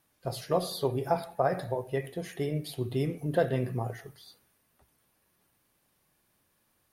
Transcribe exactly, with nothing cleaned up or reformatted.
Das Schloss sowie acht weitere Objekte stehen zudem unter Denkmalschutz.